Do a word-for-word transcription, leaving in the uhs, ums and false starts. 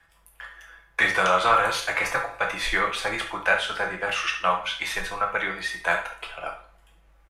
Des d'aleshores, aquesta competició s'ha disputat sota diversos noms i sense una periodicitat clara.